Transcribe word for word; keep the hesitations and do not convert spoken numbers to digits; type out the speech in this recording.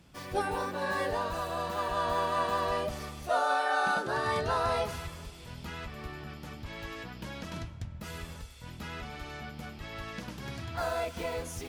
For all my life, for all my life. I can see